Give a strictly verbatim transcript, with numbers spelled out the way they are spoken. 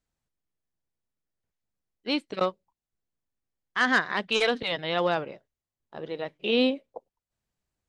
Listo. Ajá, aquí ya lo estoy viendo, ya lo voy a abrir. Abrir aquí.